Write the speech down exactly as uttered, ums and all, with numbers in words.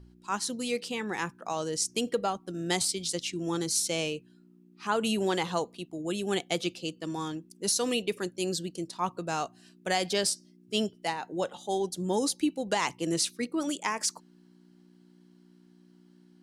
possibly your camera after all this. Think about the message that you want to say. How do you want to help people? What do you want to educate them on? There's so many different things we can talk about, but I just think that what holds most people back in this frequently asked